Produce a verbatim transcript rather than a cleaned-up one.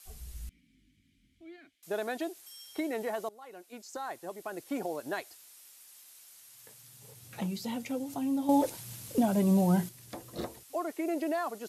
Oh yeah. Did I mention? Key Ninja has a light on each side to help you find the keyhole at night. I used to have trouble finding the hole. Not anymore. Order Key Ninja now for just